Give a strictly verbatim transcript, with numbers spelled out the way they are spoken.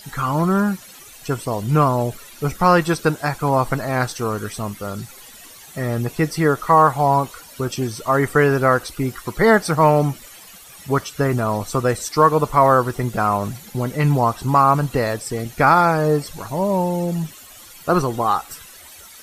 Counter? Chip's all, no, it was probably just an echo off an asteroid or something. And the kids hear a car honk, which is Are You Afraid of the Dark speak for parents are home, which they know, so they struggle to power everything down when in walks Mom and Dad saying, guys, we're home. That was a lot.